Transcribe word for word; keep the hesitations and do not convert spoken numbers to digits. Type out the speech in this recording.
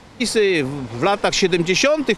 W latach siedemdziesiątych